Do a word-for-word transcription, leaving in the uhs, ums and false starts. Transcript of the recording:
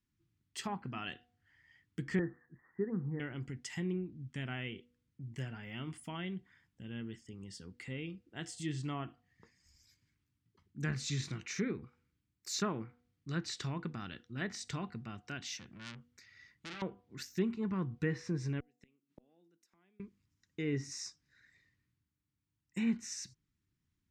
talk about it. Because sitting here and pretending that I that I am fine, that everything is okay, that's just not that's just not true. So let's talk about it. Let's talk about that shit, man. You know, thinking about business and everything all the time is it's